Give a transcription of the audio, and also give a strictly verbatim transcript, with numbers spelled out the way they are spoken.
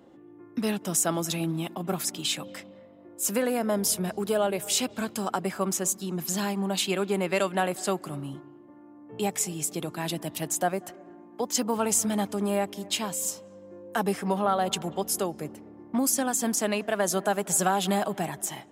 Byl to samozřejmě obrovský šok. S Williamem jsme udělali vše proto, abychom se s tím v zájmu naší rodiny vyrovnali v soukromí. Jak si jistě dokážete představit, potřebovali jsme na to nějaký čas. Abych mohla léčbu podstoupit, musela jsem se nejprve zotavit z vážné operace.